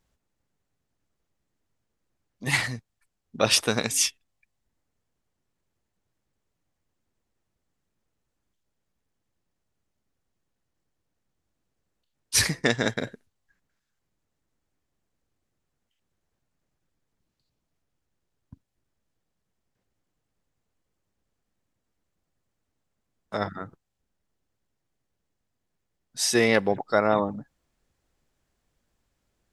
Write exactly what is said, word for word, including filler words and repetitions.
Bastante. Aham. Sim, é bom pra caramba, né?